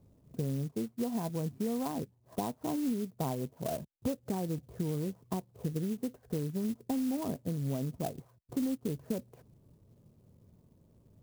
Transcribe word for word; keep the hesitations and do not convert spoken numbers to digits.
experiences you'll have once you arrive. That's why you need Viator. Book guided tours, activities, excursions, and more in one place to make your trip